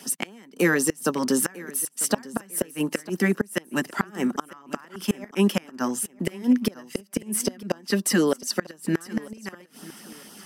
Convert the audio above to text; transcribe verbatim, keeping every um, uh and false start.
and irresistible desserts. Start by saving thirty-three percent with Prime on all body care and candles. Then get a fifteen-step bunch of tulips for just nine ninety-nine.